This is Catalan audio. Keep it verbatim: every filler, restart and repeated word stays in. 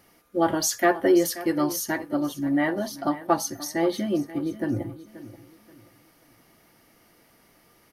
La rescata i es queda el sac de les monedes, el qual sacseja infinitament.